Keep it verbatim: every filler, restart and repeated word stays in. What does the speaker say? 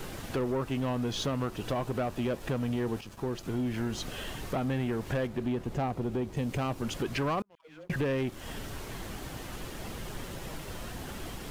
they're working on this summer to talk about the upcoming year, which, of course, the Hoosiers, by many, are pegged to be at the top of the Big Ten Conference. But Geronimo yesterday